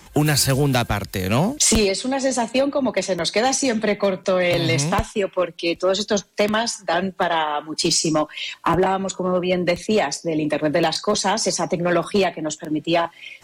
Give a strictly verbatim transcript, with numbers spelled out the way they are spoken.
una segunda parte, ¿no? Sí, es una sensación como que se nos queda siempre corto el uh-huh. espacio, porque todos estos temas dan para muchísimo. Hablábamos, como bien decías, del Internet de las cosas, esa tecnología que nos permitía